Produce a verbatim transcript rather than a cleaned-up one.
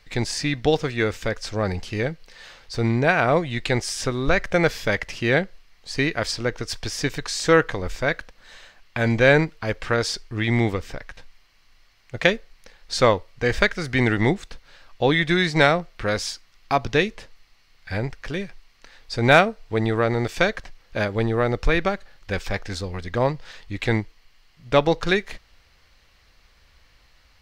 You can see both of your effects running here. So now you can select an effect here. See, I've selected specific circle effect, and then I press remove effect. Okay, so the effect has been removed. All you do is now press update and clear. So now when you run an effect, uh, when you run a playback, the effect is already gone. You can double click